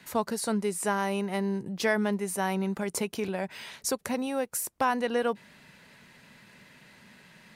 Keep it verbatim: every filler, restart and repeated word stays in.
focused on design and German design in particular. So can you expand a little?